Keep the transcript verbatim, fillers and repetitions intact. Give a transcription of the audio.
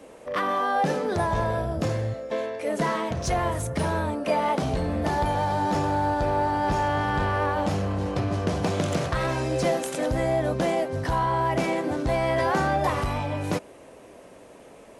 Out of love, 'cause I just can't get enough. I'm just a little bit caught in the middle life.